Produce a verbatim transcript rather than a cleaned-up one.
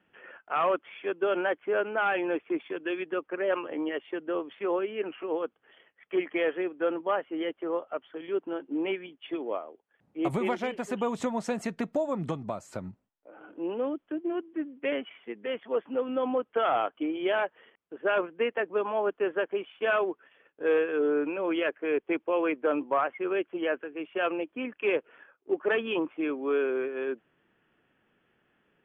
А от щодо національності, щодо відокремлення, щодо всього іншого, от, скільки я жив в Донбасі, я цього абсолютно не відчував. І а ви вважаєте себе у цьому сенсі типовим донбасцем? Ну, то, ну десь, десь в основному так. І я завжди, так би мовити, захищав, е, ну, як типовий донбасівець, я захищав не тільки українців, е,